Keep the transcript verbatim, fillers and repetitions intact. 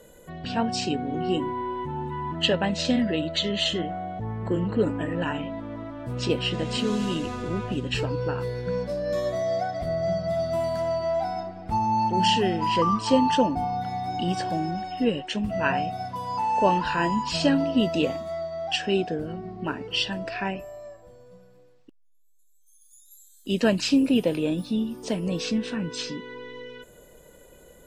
飘起无影，这般纤蕊之势滚滚而来，解释的秋意无比的爽朗。不是人间重，宜从月中来，广寒香一点，吹得满山开。一段清丽的涟漪在内心泛起，